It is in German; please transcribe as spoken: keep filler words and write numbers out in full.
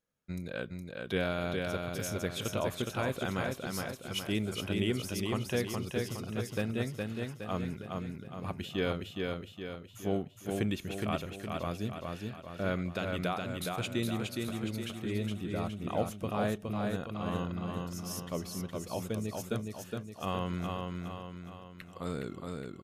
Der, der, dieser Prozess in sechs Schritte aufgeteilt. Einmal erst einmal erst Verstehen des Unternehmens, des Kontext, Kontext und Understanding. Ähm, ähm, habe ich hier, hier, hier, wo befinde ich mich gerade, quasi. quasi. Ähm, dann die Daten, die verstehen, die verstehen, die verstehen, stehen, die Daten aufbereiten. Ähm, das ist, glaube ich, somit das Aufwendigste. Ähm,